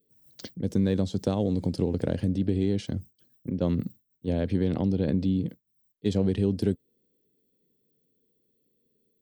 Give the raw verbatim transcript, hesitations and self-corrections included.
met de Nederlandse taal onder controle krijgen en die beheersen. En dan ja, heb je weer een andere en die is alweer heel druk.